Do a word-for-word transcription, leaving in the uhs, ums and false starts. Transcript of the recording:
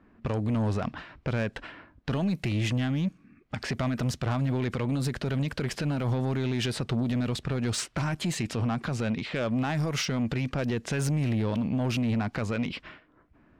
prognózam. Pred tromi týždňami, ak si pamätám správne, boli prognozy, ktoré v niektorých scenároch hovorili, že sa tu budeme rozprávať o státisícoch nakazených. V najhoršom prípade cez milión možných nakazených.